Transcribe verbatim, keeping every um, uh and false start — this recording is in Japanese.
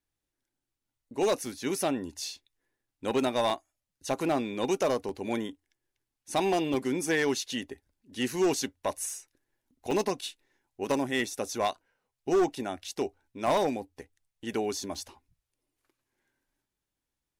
ごがつじゅうさんにち、信長は嫡男信忠と共にさんまんの軍勢を率いて岐阜を出発。この時、織田の兵士たちは大きな木と縄を持って移動しました。